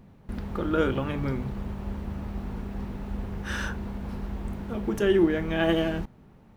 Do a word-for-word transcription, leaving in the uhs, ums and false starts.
ก็เลิกแล้วไงมึงแล้วกูจะอยู่ยังไงอะ